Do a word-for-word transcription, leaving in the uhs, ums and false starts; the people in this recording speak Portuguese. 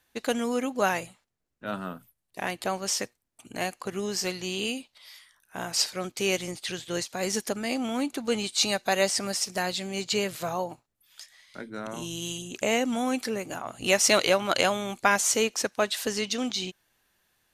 fica no Uruguai. Aham. Tá? Então você, né, cruza ali as fronteiras entre os dois países, também muito bonitinha, parece uma cidade medieval. Legal. E é muito legal. E assim, é, uma, é um passeio que você pode fazer de um dia.